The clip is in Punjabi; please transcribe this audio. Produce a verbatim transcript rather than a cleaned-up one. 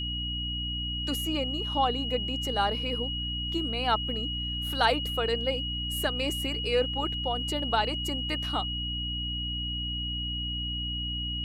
ਤੁਸੀਂ ਇੰਨੀ ਹੌਲੀ ਗੱਡੀ ਚੱਲਾ ਰਹੇ ਹੋ ਕੀ ਮੈਂ ਆਪਣੀ ਫ਼ਲਾਈਟ ਫੜਨ ਲਈ ਸਮੇਂ ਸਿਰ ਏਅਰਪੋਰਟ ਪਹੁੰਚਣ ਬਾਰੇ ਚਿੰਤਤ ਹਾਂ।